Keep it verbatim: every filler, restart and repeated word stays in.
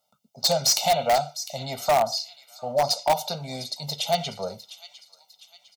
The terms Canada and New France were once often used interchangeably.